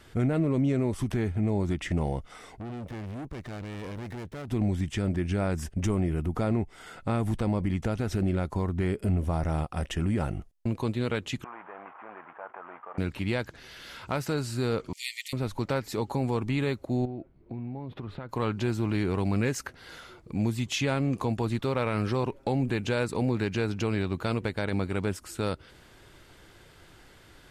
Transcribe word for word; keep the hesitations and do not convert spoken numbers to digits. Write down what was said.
În anul o mie nouă sute nouăzeci și nouă, un interviu pe care regretatul muzician de jazz Johnny Răducanu a avut amabilitatea să ni-l acorde în vara acelui an. În continuarea ciclului de emisiuni dedicate lui Cornel Chiriac, astăzi vă invităm să ascultați o convorbire cu un monstru sacru al jazzului românesc, muzician, compozitor, aranjor, om de jazz, omul de jazz Johnny Răducanu, pe care mă grăbesc să